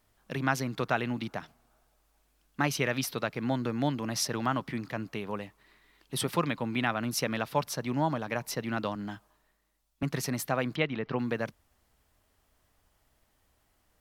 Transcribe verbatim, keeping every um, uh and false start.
rimase in totale nudità. Mai si era visto da che mondo è mondo un essere umano più incantevole. Le sue forme combinavano insieme la forza di un uomo e la grazia di una donna. Mentre se ne stava in piedi, le trombe d'artiglieria